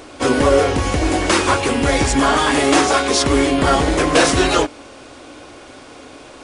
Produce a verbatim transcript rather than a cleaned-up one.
The world, I can raise my hands, I can scream out the rest of the